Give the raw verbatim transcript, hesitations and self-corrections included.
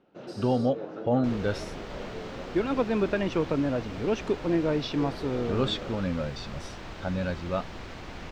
どうも、本です。世の中全部種にしよう種ラジ、よろしくお願いします。よろしくお願いします。種ラジは